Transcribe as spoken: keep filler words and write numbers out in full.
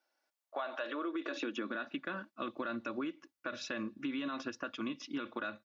Quant a llur ubicació geogràfica, el quaranta-vuit per cent vivien als Estats Units i el quaranta